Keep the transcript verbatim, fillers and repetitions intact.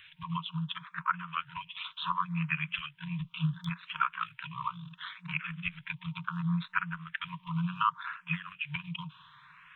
በማስወንጨፍ ለዓለም ሀገሮች ሰብአዊ ደረጃዎች እንዲገኙ ያስችላታል ተብሏል። የፌዴራል ምክትል ጠቅላይ ሚኒስትር ደመቀ መኮንንና ሌሎች በእንጦጦ